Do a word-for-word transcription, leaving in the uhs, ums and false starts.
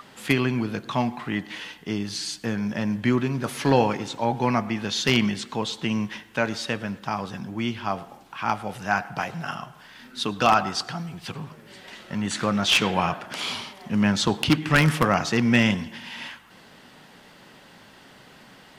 filling with the concrete is and, and building the floor is all gonna be the same. It's costing thirty-seven thousand dollars. We have half of that by now. So God is coming through and He's gonna show up. Amen. So keep praying for us. Amen.